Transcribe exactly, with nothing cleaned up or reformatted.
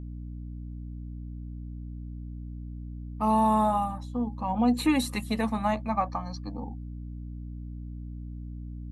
ああ、そうか。あんまり注意して聞いたことない、なかったんですけど。